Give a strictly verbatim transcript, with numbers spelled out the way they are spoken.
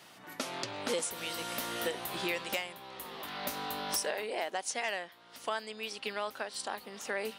There's some music that you hear in the game. So yeah, that's how to find the music in Roller Coaster Tycoon three.